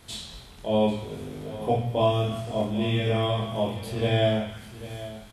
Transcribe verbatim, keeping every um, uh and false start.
av koppar, av lera, av trä,